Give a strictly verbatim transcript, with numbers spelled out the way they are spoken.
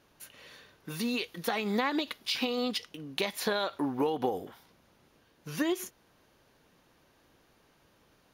The Dynamic Change Getter Robo. This